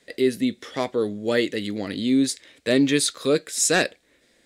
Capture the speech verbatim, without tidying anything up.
is the proper white that you want to use, then just click set.